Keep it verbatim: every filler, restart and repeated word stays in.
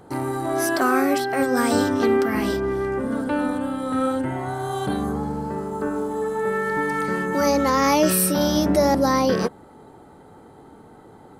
Stars are light and bright. When I see the light